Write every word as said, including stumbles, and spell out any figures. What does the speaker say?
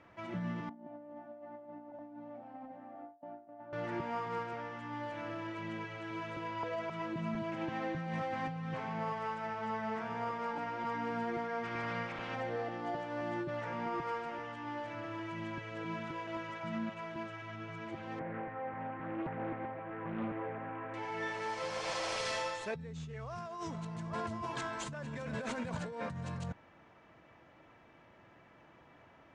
سلشي واو سلقردان خوم